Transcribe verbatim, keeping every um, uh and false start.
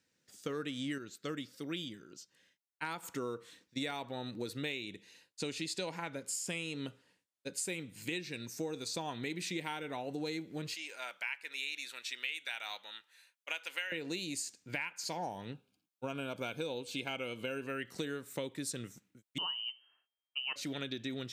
thirty years, thirty-three years after the album was made. So she still had that same that same vision for the song. Maybe she had it all the way when she uh, back in the eighties when she made that album, but at the very least, that song, Running Up That Hill, she had a very, very clear focus and what she wanted to do when she